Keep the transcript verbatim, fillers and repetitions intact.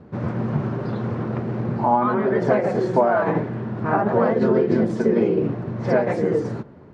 Honor the Texas flag. I pledge allegiance to thee, Texas,